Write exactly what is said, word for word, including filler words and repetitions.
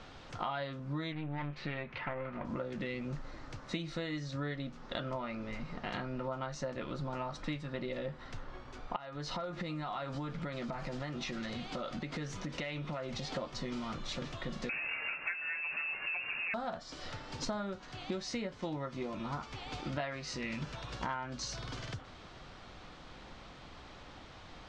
I really want to carry on uploading. FIFA is really annoying me, and when I said it was my last FIFA video, I was hoping that I would bring it back eventually, but because the gameplay just got too much, I could do it first. So you'll see a full review on that very soon, and